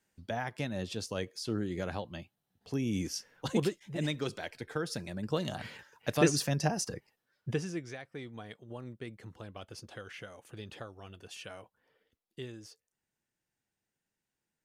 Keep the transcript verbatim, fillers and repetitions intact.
back in as just like, sir, you got to help me, please. Like, well, the, the, and then goes back to cursing him in Klingon. I thought this, it was fantastic. This is exactly my one big complaint about this entire show, for the entire run of this show, is